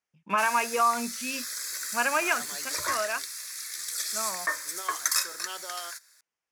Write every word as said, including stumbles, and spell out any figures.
Maramaglionchi. Maramaglionchi c'è ancora? No. No, è tornato a...